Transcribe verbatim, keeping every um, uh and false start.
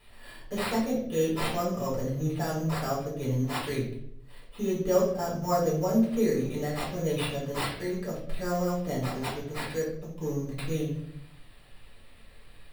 The second gate swung open and he found himself again in the street. He had built up more than one theory in explanation of the streak of parallel fences with the strip of gloom between.